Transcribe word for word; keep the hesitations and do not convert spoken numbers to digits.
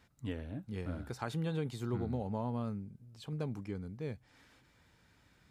예. 예. 그러니까 사십 년 전 기술로 보면 음. 어마어마한 첨단 무기였는데